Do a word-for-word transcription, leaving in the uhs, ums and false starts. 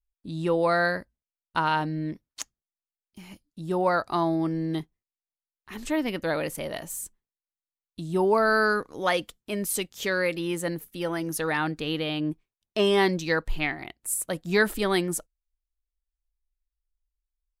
your um your own, I'm trying to think of the right way to say this, your like insecurities and feelings around dating and your parents. Like your feelings